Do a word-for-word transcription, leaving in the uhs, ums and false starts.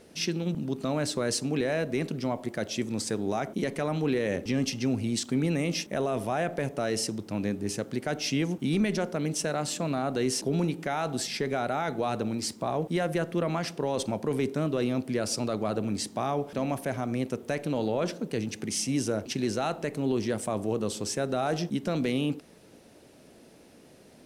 num botão S O S Mulher dentro de um aplicativo no celular, e aquela mulher, diante de um risco iminente, ela vai apertar esse botão dentro desse aplicativo e imediatamente será acionada. Esse comunicado chegará à Guarda Municipal e à viatura mais próxima, aproveitando aí a ampliação da Guarda Municipal. Então é uma ferramenta tecnológica que a gente precisa utilizar a tecnologia a favor da sociedade e também